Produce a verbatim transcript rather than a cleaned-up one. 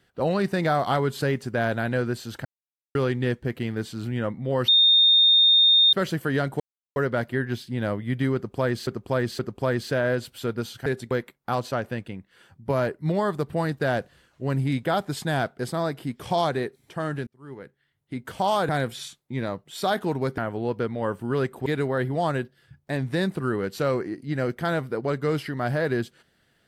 The only thing I, I would say to that, and I know this is kind of really nitpicking, this is, you know, more, especially for a young quarterback, you're just, you know, you do what the play, what the play, what the play says. So this is kind of, it's a quick outside thinking, but more of the point that when he got the snap, it's not like he caught it, turned and threw it. He caught, kind of, you know, cycled with kind of a little bit more of really quick, get it where he wanted, and then threw it. So, you know, kind of what goes through my head is,